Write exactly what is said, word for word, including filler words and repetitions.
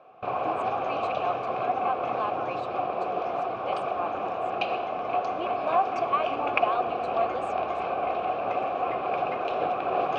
Consider reaching out to learn about collaboration opportunities with this podcast. We'd love to add more value to our listeners.